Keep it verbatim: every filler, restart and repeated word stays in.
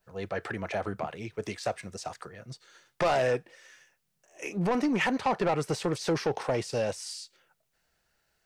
by pretty much everybody, with the exception of the South Koreans. But one thing we hadn't talked about is the sort of social crisis